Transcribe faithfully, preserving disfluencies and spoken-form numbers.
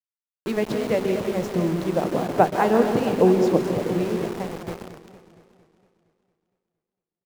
Eventually that lady has to give up what? But I don't think it always works that way.